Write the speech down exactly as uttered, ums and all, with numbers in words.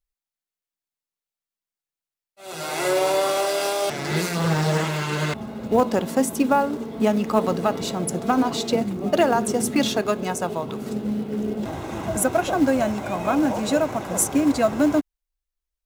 Water Festival, Janikowo dwa tysiące dwanaście, relacja z pierwszego dnia zawodów. Zapraszam do Janikowa nad Jezioro Pakowskie, gdzie odbędą